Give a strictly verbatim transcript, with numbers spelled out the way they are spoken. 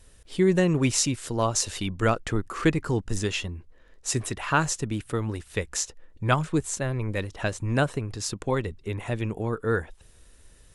Here then we see philosophy brought to a critical position, since it has to be firmly fixed, notwithstanding that it has nothing to support it in heaven or earth.